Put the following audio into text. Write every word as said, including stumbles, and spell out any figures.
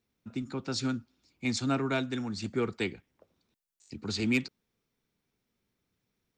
incautación en zona rural del municipio de Ortega. El procedimiento